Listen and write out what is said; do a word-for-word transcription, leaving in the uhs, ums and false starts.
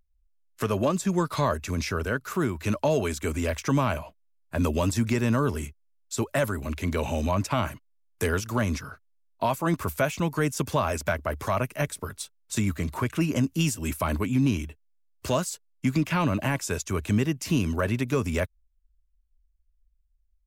For the ones who work hard to ensure their crew can always go the extra mile, and the ones who get in early so everyone can go home on time, there's Grainger, offering professional-grade supplies backed by product experts so you can quickly and easily find what you need. Plus, you can count on access to a committed team ready to go the extra